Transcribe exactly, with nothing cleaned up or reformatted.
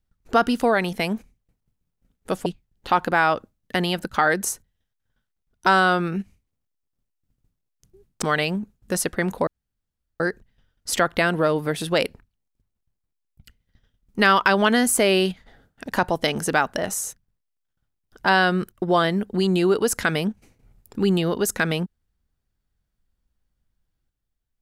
But before anything, before we talk about any of the cards, um, this morning, the Supreme Court struck down Roe versus Wade. Now, I want to say a couple things about this. Um, one, we knew it was coming. We knew it was coming.